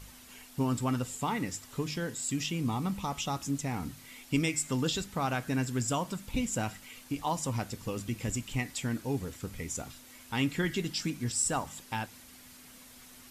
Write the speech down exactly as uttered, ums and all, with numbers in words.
who owns one of the finest kosher sushi mom and pop shops in town. He makes delicious product, and as a result of Pesach, he also had to close because he can't turn over for Pesach. I encourage you to treat yourself at